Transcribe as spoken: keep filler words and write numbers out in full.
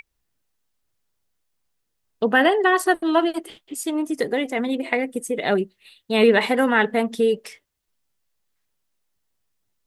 وبعدين العسل الابيض تحسي ان انتي تقدري تعملي بيه حاجات كتير قوي. يعني بيبقى حلو مع البان كيك.